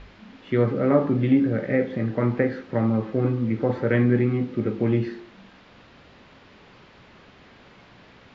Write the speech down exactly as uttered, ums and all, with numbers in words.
She was allowed to delete her apps and contacts from her phone before surrendering it to the police.